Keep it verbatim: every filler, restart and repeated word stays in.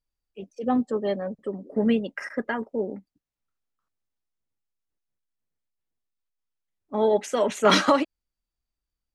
이 지방 쪽에는 좀 고민이 크다고. 어, 없어, 없어.